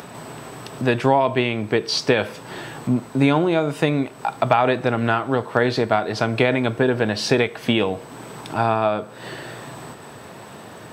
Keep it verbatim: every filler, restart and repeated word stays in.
the draw being a bit stiff. The only other thing about it that I'm not real crazy about is I'm getting a bit of an acidic feel. Uh,